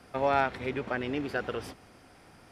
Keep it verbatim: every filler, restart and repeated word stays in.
bahwa kehidupan ini bisa terus